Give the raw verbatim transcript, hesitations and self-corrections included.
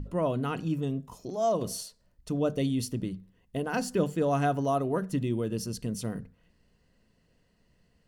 bro, not even close to what they used to be. And I still feel I have a lot of work to do where this is concerned.